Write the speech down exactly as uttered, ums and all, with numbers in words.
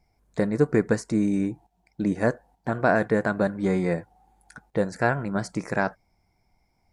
Dan itu bebas dilihat tanpa ada tambahan biaya. Dan sekarang nih Mas di Krat